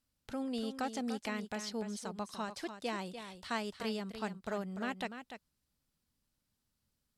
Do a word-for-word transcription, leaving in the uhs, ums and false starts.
พรุ่งนี้ก็จะมีการประชุมสบคชุดใหญ่ไทยเตรียมผ่อนปรนมาตรการ